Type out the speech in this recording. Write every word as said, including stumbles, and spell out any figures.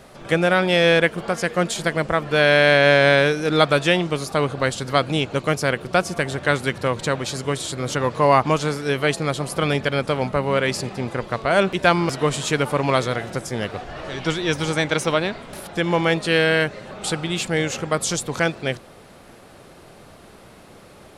Generalnie rekrutacja kończy się tak naprawdę lada dzień, bo zostały chyba jeszcze dwa dni do końca rekrutacji, także każdy, kto chciałby się zgłosić do naszego koła, może wejść na naszą stronę internetową p w racing team kropka p l i tam zgłosić się do formularza rekrutacyjnego. Jest duże zainteresowanie? W tym momencie przebiliśmy już chyba trzystu chętnych.